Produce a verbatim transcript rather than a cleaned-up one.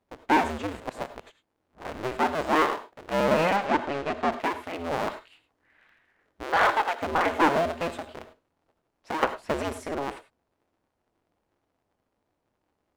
base de uso. Vamos lá, primeiro aprender a tocar framework. Nada vai ter mais valor do que isso aqui. Certo? Vocês ensinam